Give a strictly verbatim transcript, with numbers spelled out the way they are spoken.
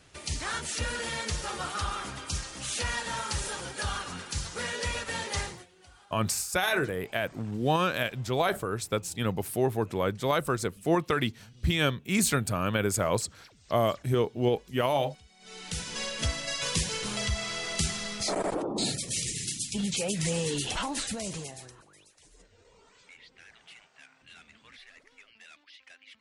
I'm shooting from my heart, shadows of the dark, we're living in. On Saturday at one at July first, that's you know before Fourth of July, July first at four thirty p.m. Eastern time at his house. Uh, he'll well y'all. D J V Pulse Radio.